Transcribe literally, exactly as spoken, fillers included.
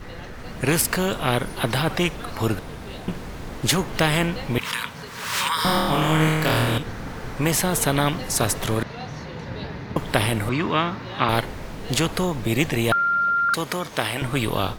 ᱨᱟᱹᱥᱠᱟᱹ ᱟᱨ ᱟᱫᱷᱟᱛᱢᱤᱠ ᱯᱷᱩᱨᱜᱟᱹᱞ ᱡᱷᱩᱸᱠ ᱛᱟᱦᱮᱱ ᱢᱤᱫᱴᱟᱝ ᱚᱱᱚᱬᱦᱮ ᱠᱟᱹᱦᱱᱤ ᱢᱮᱥᱟ ᱥᱟᱱᱟᱢ ᱥᱟᱥᱛᱨᱚ ᱨᱮ ᱛᱟᱦᱮᱱ ᱦᱩᱭᱩᱜᱼᱟ ᱟᱨ ᱡᱚᱛᱚ ᱵᱤᱨᱤᱫ ᱨᱮᱭᱟᱜ ᱥᱚᱫᱚᱨ ᱛᱟᱦᱮᱱ ᱦᱩᱭᱩᱜᱼᱟ।